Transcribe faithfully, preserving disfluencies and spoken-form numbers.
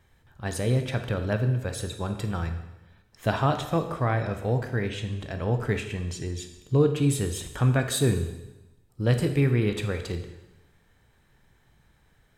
Isaiah chapter eleven verses one to nine. The heartfelt cry of all creation and all Christians is, Lord Jesus, come back soon. Let it be reiterated.